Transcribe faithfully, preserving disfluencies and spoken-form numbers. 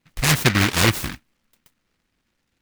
possibly icy.